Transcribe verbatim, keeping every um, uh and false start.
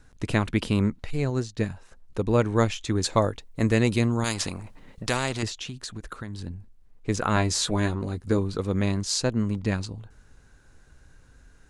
The Count became pale as death. The blood rushed to his heart, and then again rising, dyed his cheeks with crimson. His eyes swam like those of a man suddenly dazzled.